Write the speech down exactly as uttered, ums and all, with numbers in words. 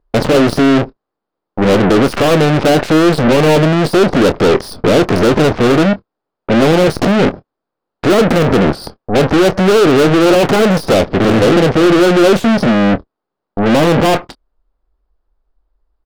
That's why you see, you know, the biggest car manufacturers want all the new safety updates, right? Because they can afford them, and no one else can. Drug companies want the F D A to regulate all kinds of stuff because they can afford the regulations, and mom and pop